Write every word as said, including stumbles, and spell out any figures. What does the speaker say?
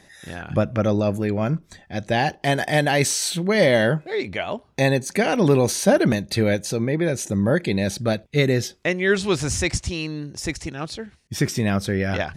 Yeah. But but a lovely one at that. And and I swear. There you go. And it's got a little sediment to it, so maybe that's the murkiness, but it is. And yours was a sixteen, sixteen ouncer? sixteen ouncer, yeah. Yeah.